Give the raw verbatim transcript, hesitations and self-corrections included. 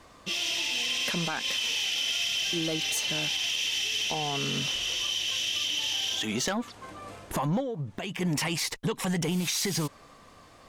Come back later on. Suit yourself. For more bacon taste, look for the Danish sizzle.